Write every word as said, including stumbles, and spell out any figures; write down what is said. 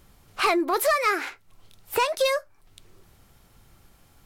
很不错呢 ，Thank you。